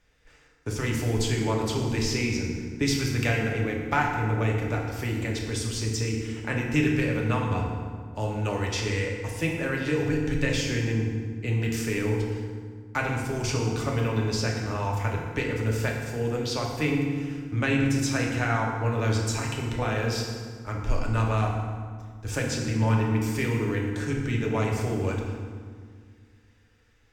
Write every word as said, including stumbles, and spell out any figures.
the three four two one at all this season. This was the game that he went back in the wake of that defeat against Bristol City, and it did a bit of a number on Norwich here. I think they're a little bit pedestrian in, in midfield. Adam Forshaw coming on in the second half had a bit of an effect for them, so I think maybe to take out one of those attacking players and put another defensively minded midfielder in could be the way forward.